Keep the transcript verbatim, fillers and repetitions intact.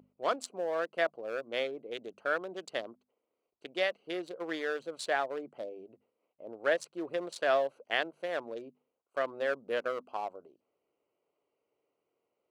Once more, Kepler made a determined attempt to get his arrears of salary paid and rescue himself and family from their bitter poverty.